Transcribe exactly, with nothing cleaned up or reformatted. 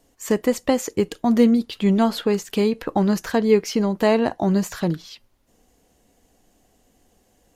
Cette espèce est endémique du North West Cape en Australie-Occidentale en Australie.